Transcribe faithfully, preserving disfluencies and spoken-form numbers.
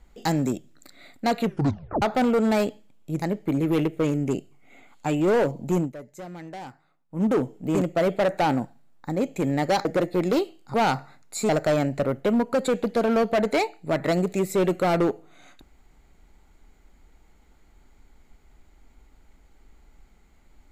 అంది. నాకిప్పుడు ఆ పనులున్నాయి అని పిల్లి వెళ్ళిపోయింది. అయ్యో దీని దజ్జామండా, ఉండు దీని పని పడతాను అని తిన్నగా దగ్గరికెళ్ళి వా చీలకాయంత రొట్టె ముక్క చెట్టు త్వరలో పడితే వడ్రంగి తీసేడు కాడు.